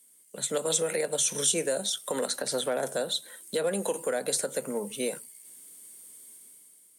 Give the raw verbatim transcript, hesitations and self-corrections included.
Les noves barriades sorgides, com les cases barates, ja van incorporar aquesta tecnologia.